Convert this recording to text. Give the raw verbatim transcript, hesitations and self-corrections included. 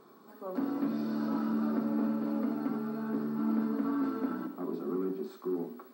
I was a religious school.